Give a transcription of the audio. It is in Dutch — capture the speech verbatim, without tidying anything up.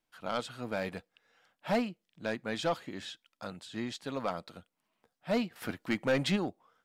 grazige weiden. Hij leidt mij zachtjes aan zeer stille wateren. Hij verkwikt mijn ziel